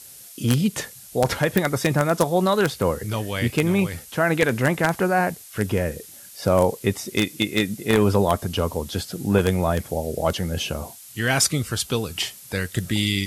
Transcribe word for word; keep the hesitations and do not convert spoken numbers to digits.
eat while typing at the same time, that's a whole nother story. No way. You kidding no me? Way. Trying to get a drink after that? Forget it. So it's it, it it was a lot to juggle, just living life while watching this show. You're asking for spillage. There could be